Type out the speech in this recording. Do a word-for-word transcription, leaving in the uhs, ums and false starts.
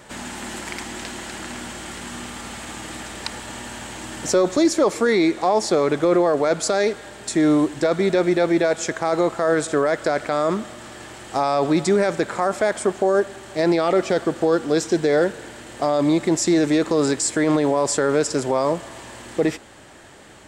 So please feel free also to go to our website to w w w dot chicago cars direct dot com. Uh, we do have the Carfax report and the AutoCheck report listed there. Um, you can see the vehicle is extremely well serviced as well. But if